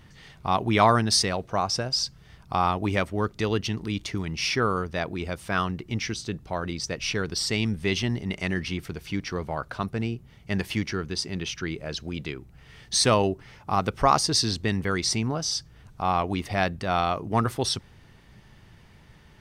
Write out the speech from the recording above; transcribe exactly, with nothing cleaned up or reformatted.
Uh, we are in a sale process. Uh, we have worked diligently to ensure that we have found interested parties that share the same vision and energy for the future of our company and the future of this industry as we do. So uh, the process has been very seamless. Uh, we've had uh, wonderful support.